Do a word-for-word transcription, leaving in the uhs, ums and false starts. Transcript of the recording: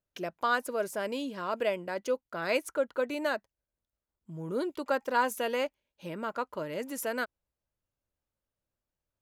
फाटल्या पांच वर्सांनी ह्या ब्रँडाच्यो कांयच कटकटी नात, म्हुणून तुका त्रास जाले हें म्हाका खरेंच दिसना.